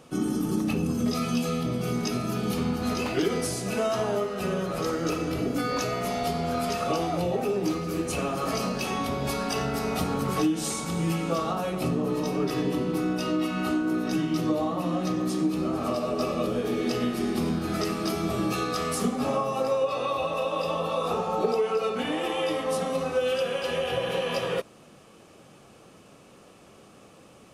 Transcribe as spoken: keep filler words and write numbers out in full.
It's now or never, come hold me tight, kiss me my glory, be mine tonight. Tomorrow will be too late.